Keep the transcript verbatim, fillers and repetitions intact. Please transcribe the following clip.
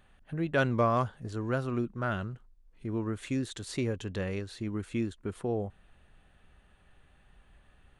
Henry Dunbar is a resolute man. He will refuse to see her today as he refused before.